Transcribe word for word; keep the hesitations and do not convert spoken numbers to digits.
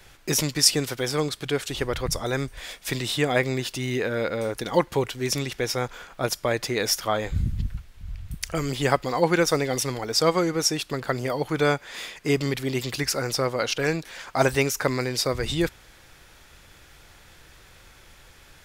ist ein bisschen verbesserungsbedürftig, aber trotz allem finde ich hier eigentlich die, äh, den Output wesentlich besser als bei T S drei. Ähm, hier hat man auch wieder seine ganz normale Serverübersicht. Man kann hier auch wieder eben mit wenigen Klicks einen Server erstellen. Allerdings kann man den Server hier